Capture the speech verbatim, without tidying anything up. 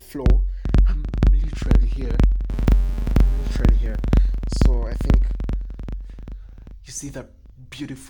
flow. I'm literally here. I'm literally here. So I think you see that beautiful